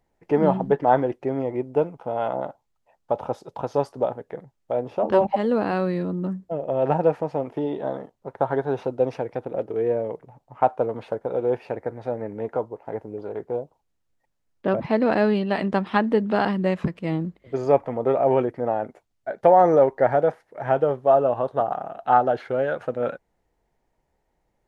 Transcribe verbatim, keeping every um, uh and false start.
الكيمياء، مم. وحبيت معامل الكيمياء جدا، ف فاتخصصت بقى في الكيمياء، فان شاء طب الله. حلو قوي والله. آه، آه، الهدف مثلا في يعني اكتر حاجات اللي شداني شركات الادويه، وحتى لو مش شركات ادويه، في شركات مثلا الميك اب والحاجات اللي زي كده. طب حلو قوي، لا انت محدد بقى اهدافك يعني. بالظبط، هم دول اول اتنين عندي. طبعا لو كهدف، هدف بقى لو هطلع اعلى شويه، فانا